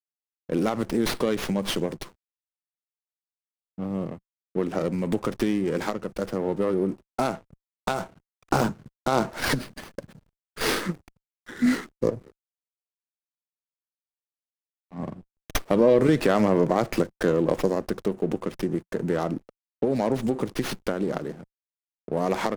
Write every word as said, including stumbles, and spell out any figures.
لعبت ايو سكاي في ماتش برضه. اه ولما بوكر تي الحركه بتاعتها وهو بيقعد يقول اه اه اه اه اه هبقى اوريك يا عم، هبقى ابعت لك لقطات على التيك توك وبوكر تي بيك- بيعلق. هو معروف بوكر تي في التعليق عليها وعلى حركة